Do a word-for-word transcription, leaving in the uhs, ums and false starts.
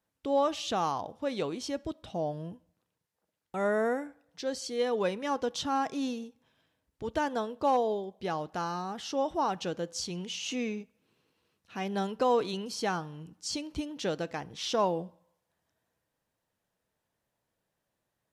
多少会有一些不同，而这些微妙的差异不但能够表达说话者的情绪，还能够影响倾听者的感受。